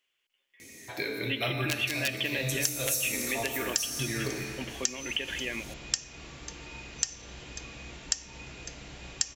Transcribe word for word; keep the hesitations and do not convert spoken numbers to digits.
L'équipe nationale canadienne a une médaille olympique de plomb en prenant le quatrième rang.